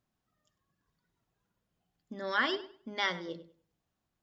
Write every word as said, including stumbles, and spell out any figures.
No hay nadie.